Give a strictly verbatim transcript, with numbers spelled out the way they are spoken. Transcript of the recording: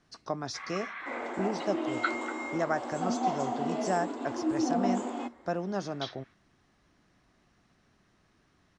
com esquer l'ús de cub, llevat que no estiga autoritzat expressament per a una zona concreta.